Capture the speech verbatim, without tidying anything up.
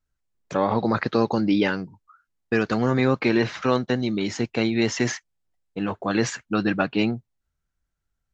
Trabajo con- más que todo con Django, pero tengo un amigo que él es frontend y me dice que hay veces en los cuales los del backend